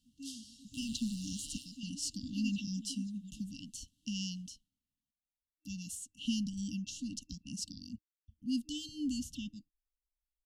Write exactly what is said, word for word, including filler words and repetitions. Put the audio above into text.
to the list of uh, scarring and how to prevent and, I guess, handle and treat acne scarring. We've done this topic